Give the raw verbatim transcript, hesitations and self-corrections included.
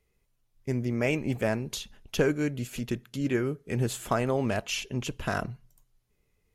In the main event, Togo defeated Gedo in his final match in Japan.